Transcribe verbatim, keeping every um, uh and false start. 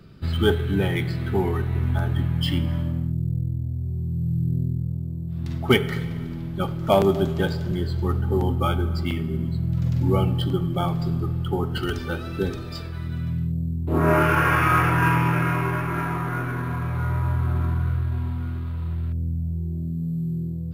Swift legs toward the magic chief. Quick, now follow the destinies foretold by the Tealers. Run to the mountains of torturous ascent.